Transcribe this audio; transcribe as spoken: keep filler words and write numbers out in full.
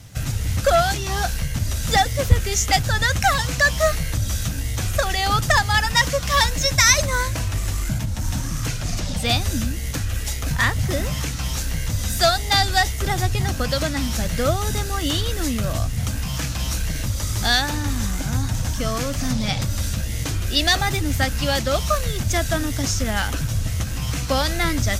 こういうザクザクしたこの感覚、それをたまらなく感じたいの。善悪、そんな上っ面だけの言葉なんかどうでもいいのよ。ああ、興ざめ、今までの先はどこに行っちゃったのかしら。こんなんじゃ